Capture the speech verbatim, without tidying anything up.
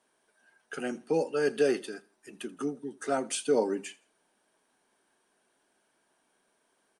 can import their data into Google Cloud Storage.